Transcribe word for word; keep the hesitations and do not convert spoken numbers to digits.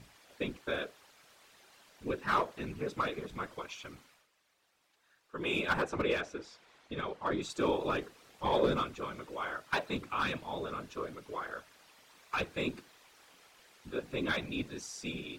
I think that without, and here's my here's my question. For me, I had somebody ask this, you know, are you still like all in on Joey Maguire? I think I am all in on Joey Maguire. I think the thing I need to see